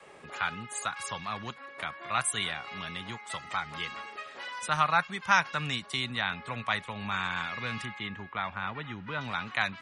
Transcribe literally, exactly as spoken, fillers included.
ขันสะสมอาวุธกับรัสเซียเหมือนในยุคสงครามเย็นสหรัฐวิพากษ์ตำหนิจีนอย่างตรงไปตรงมาเรื่องที่จีนถูกกล่าวหาว่าอยู่เบื้องหลังการ